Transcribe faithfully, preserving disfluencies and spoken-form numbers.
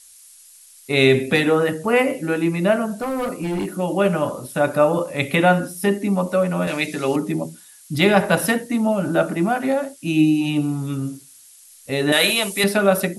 Eh, pero después lo eliminaron todo y dijo, bueno, se acabó, es que eran séptimo, octavo y noveno, viste, lo último. Llega hasta séptimo la primaria y mm, eh, de ahí empieza la secundaria.